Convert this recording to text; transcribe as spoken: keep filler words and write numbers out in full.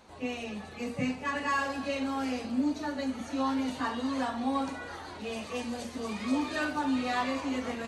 Que, que esté cargado y lleno de muchas bendiciones, salud, amor eh, en nuestros núcleos familiares y desde luego